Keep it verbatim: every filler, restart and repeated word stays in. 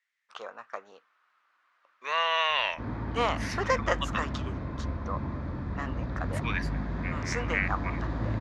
けよ中に。うわでそれだったら使い切れるきっと何年かで。そうですね、うん、住んでんだもんだって。